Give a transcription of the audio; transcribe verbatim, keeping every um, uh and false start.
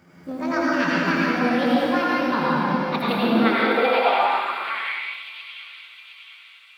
ก็ลองหาเลยไม่ได้ว่าหรอกอาจจะเป็นพาจะได้